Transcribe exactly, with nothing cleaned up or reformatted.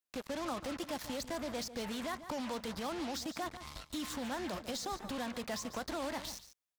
que fuera una auténtica fiesta de despedida con botellón, música y fumando, eso durante casi cuatro horas.